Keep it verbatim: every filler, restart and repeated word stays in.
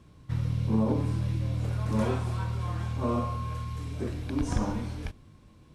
Close, close, up, inside.